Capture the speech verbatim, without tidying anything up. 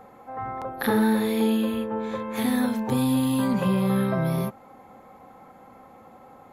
I have been here.